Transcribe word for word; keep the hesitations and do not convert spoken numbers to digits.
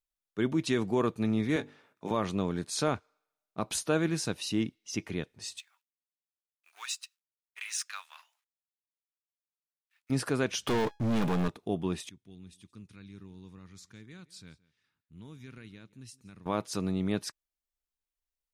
Прибытие в город на Неве важного лица обставили со всей секретностью. Гость рисковал. Не сказать, что небо над областью полностью контролировала вражеская авиация, но вероятность нарваться на немецкий